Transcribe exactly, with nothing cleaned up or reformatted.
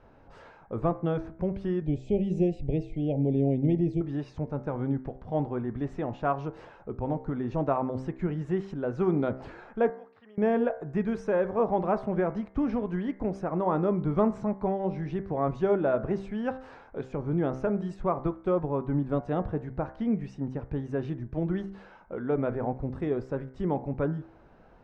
vingt-neuf pompiers de Cerizay, Bressuire, Mauléon et Nuit-les-Aubiers sont intervenus pour prendre les blessés en charge pendant que les gendarmes ont sécurisé la zone. La cour criminelle des Deux-Sèvres rendra son verdict aujourd'hui concernant un homme de vingt-cinq ans jugé pour un viol à Bressuire, survenu un samedi soir d'octobre deux mille vingt et un près du parking du cimetière paysager du Pont-d'Huy. L'homme avait rencontré sa victime en compagnie